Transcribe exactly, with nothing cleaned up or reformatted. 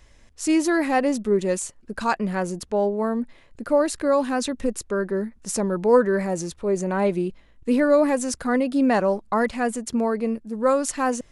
Caesar had his Brutus, the cotton has its bollworm, the chorus girl has her Pittsburgher, the summer boarder has his poison ivy, the hero has his Carnegie medal, art has its Morgan, the rose has